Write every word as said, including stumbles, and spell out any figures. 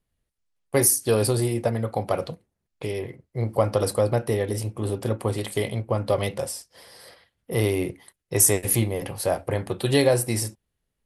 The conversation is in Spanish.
Pues yo eso sí también lo comparto, que en cuanto a las cosas materiales, incluso te lo puedo decir que en cuanto a metas, eh, es efímero. O sea, por ejemplo, tú llegas, dices,